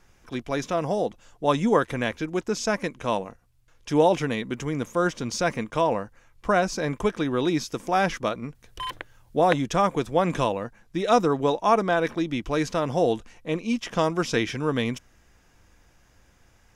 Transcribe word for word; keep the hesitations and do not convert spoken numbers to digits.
placed on hold while you are connected with the second caller. To alternate between the first and second caller, press and quickly release the flash button. While you talk with one caller, the other will automatically be placed on hold and each conversation remains